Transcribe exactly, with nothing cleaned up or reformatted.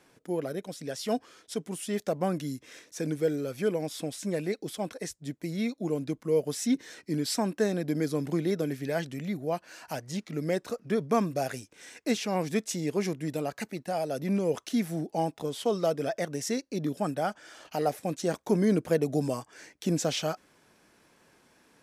pour la réconciliation se poursuivent à Bangui. Ces nouvelles violences sont signalées au centre-est du pays où l'on déplore aussi une centaine de maisons brûlées dans le village de Liwa à dix kilomètres de Bambari. Échange de tirs aujourd'hui dans la capitale du Nord Kivu entre soldats de la R D C et du Rwanda à la frontière commune près de Goma. Kinshasa.